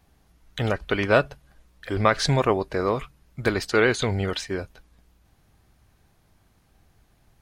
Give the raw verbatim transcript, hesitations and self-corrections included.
En la actualidad, el máximo reboteador de la historia de su universidad.